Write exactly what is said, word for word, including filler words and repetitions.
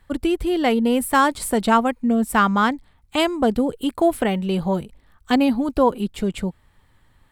મૂર્તિથી લઈને સાજ સજાવટનો સામાન એમ બધું ઇકો ફ્રેન્ડલી હોય અને હું તો ઈચ્છું છું